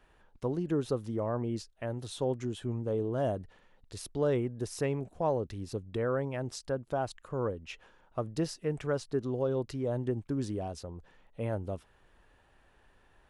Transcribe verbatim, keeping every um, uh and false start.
The leaders of the armies and the soldiers whom they led displayed the same qualities of daring and steadfast courage, of disinterested loyalty and enthusiasm, and of